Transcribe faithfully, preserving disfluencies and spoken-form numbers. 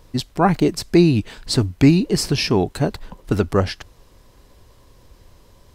is brackets B. So B is the shortcut for the brush tool.